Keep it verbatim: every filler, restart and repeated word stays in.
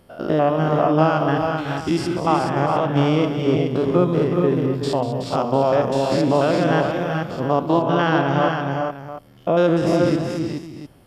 แล้วละล่านะที่สิบห้าตอนนี้เพิ่มเป็นสองสามร้อยบอกนะรอบหน้านะครับเออ